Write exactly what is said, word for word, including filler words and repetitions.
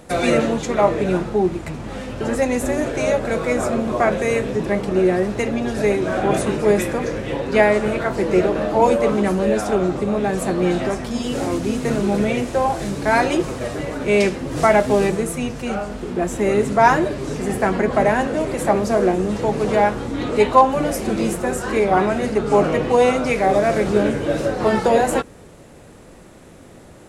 Pide mucho la opinión pública. Entonces, en este sentido, creo que es una parte de, de tranquilidad en términos de, por supuesto, ya el eje cafetero. Hoy terminamos nuestro último lanzamiento aquí, ahorita, en un momento, en Cali, eh, para poder decir que las sedes van, que se están preparando, que estamos hablando un poco ya de cómo los turistas que aman el deporte pueden llegar a la región con todas